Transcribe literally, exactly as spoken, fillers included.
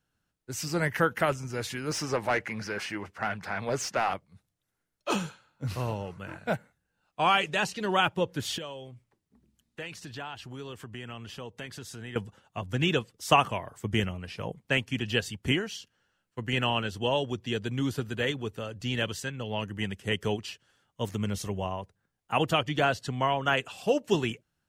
This isn't a Kirk Cousins issue. This is a Vikings issue with primetime. Let's stop. Oh, man. All right, that's going to wrap up the show. Thanks to Josh Wheeler for being on the show. Thanks to Vanita, uh, Vanita Sakar for being on the show. Thank you to Jesse Pierce for being on as well with the, uh, the news of the day with uh, Dean Evison no longer being the K coach of the Minnesota Wild. I will talk to you guys tomorrow night, hopefully